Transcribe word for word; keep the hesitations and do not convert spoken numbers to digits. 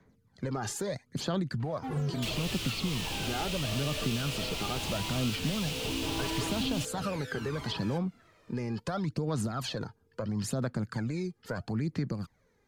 למעשה, אפשר לקבוע כי משנות ה-תשעים ועד המשבר הפיננסי שפרץ ב-אלפיים ושמונה, התפיסה שהסחר מקדם את השלום נהנתה מתור הזהב שלה בממסד הכלכלי והפוליטי